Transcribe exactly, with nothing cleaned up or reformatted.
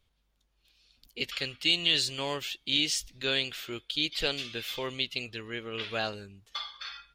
It continues northeast, going through Keaton before meeting the River Welland.